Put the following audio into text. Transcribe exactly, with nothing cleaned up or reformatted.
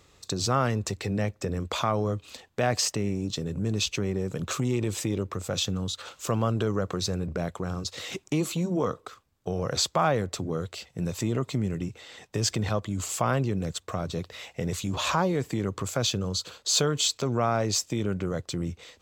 It's designed to connect and empower backstage and administrative and creative theater professionals from underrepresented backgrounds. If you work or aspire to work in the theater community, this can help you find your next project. And if you hire theater professionals, search the Rise Theater Directory